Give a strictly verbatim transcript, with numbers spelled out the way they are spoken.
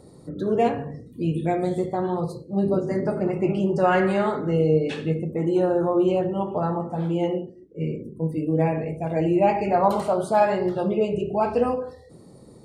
Y realmente estamos muy contentos que en este quinto año de, de este periodo de gobierno podamos también eh, configurar esta realidad, que la vamos a usar en el dos mil veinticuatro